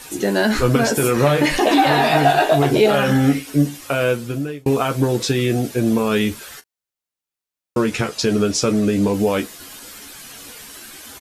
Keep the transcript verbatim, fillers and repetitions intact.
dinner. My mess dinner, right? yeah. With, with yeah. Um, uh, the Naval Admiralty in, in my captain, and then suddenly my white